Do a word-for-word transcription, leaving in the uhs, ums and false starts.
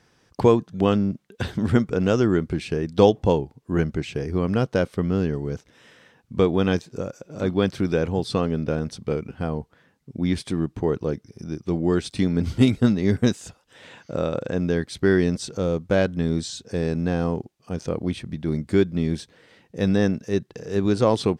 Quote one, another Rinpoche, Dolpo Rinpoche, who I'm not that familiar with. But when I uh, I went through that whole song and dance about how we used to report like the, the worst human being on the earth uh, and their experience, uh, bad news, and now I thought we should be doing good news. And then it it was also